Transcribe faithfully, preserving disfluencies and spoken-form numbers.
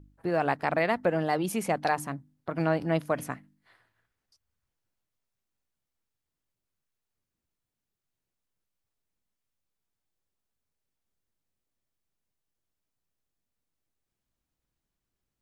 rápido a la carrera, pero en la bici se atrasan porque no, no hay fuerza.